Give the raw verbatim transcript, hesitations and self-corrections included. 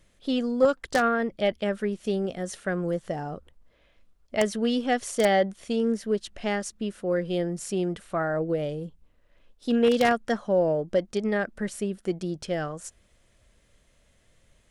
He looked on at everything as from without. As we have said, things which passed before him seemed far away. He made out the whole, but did not perceive the details.